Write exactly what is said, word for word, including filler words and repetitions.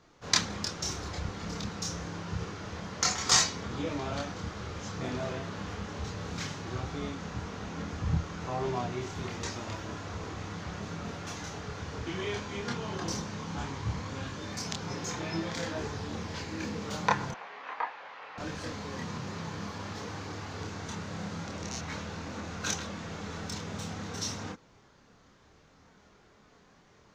ये हमारा स्कैनर है, यहाँ पे फॉर्म आ रही है।